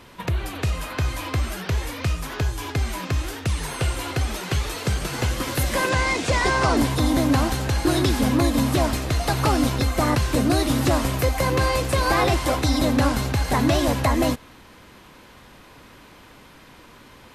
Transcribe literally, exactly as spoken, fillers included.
ダメよダメ